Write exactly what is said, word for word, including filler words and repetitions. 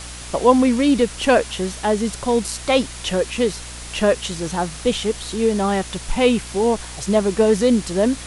But when we read of churches as is called state churches, churches as have bishops you and I have to pay for, as never goes into them,